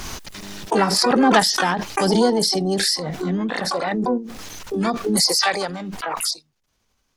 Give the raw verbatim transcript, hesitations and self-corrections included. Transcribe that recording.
La forma d'estat podria decidir-se en un referèndum no necessàriament pròxim.